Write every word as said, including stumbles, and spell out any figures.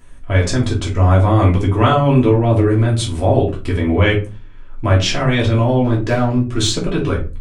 I attempted to drive on, but the ground, a rather immense vault, giving way, my chariot and all went down precipitately.